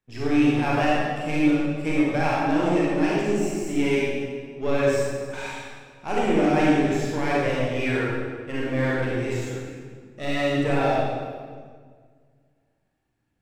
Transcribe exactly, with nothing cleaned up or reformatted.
dream, how that came came about, knowing that nineteen sixty-eight was, I don't even know how you would describe that year in American history. And uh,